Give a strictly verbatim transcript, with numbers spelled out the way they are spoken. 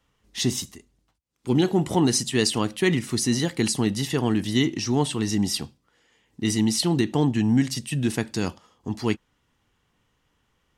chez Cité. Pour bien comprendre la situation actuelle, il faut saisir quels sont les différents leviers jouant sur les émissions. Les émissions dépendent d'une multitude de facteurs. On pourrait